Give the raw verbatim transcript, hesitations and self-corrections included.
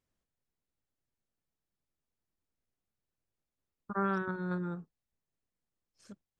ああ、そ